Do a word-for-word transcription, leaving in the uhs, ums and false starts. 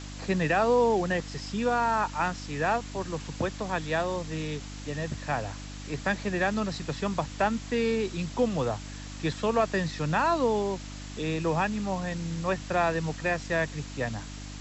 generado una excesiva ansiedad por los supuestos aliados de Janet Jara. Están generando una situación bastante incómoda, que solo ha tensionado eh, los ánimos en nuestra democracia cristiana.